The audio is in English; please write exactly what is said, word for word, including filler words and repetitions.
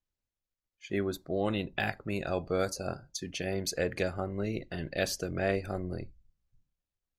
She was born in Acme, Alberta, to James Edgar Hunley and Esther May Hunley.